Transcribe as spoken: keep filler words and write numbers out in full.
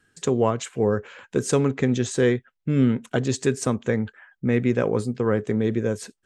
to watch for that someone can just say, hmm, I just did something. Maybe that wasn't the right thing. Maybe that's